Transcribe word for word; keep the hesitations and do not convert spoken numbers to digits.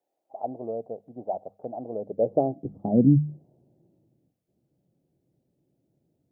Andere Leute, wie gesagt, das können andere Leute besser beschreiben.